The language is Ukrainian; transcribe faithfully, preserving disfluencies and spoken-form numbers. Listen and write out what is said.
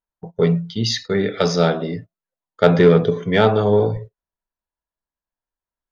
понтійської Азалії, кадила духмяного